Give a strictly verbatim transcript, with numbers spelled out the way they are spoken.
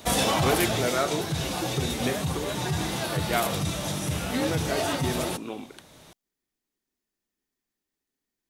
Fue declarado predilecto Callao y una calle lleva su nombre.